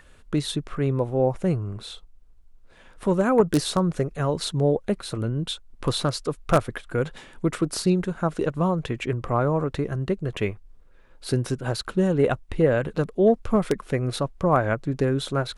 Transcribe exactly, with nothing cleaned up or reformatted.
be supreme of all things. For there would be something else more excellent, possessed of perfect good, which would seem to have the advantage in priority and dignity, since it has clearly appeared that all perfect things are prior to those less